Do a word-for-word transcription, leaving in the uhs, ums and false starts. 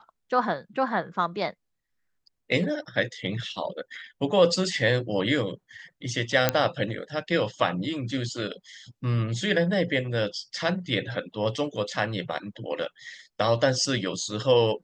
就很就很方便。诶，那还挺好的。不过之前我也有一些加拿大朋友，他给我反映就是，嗯，虽然那边的餐点很多，中国餐也蛮多的，然后但是有时候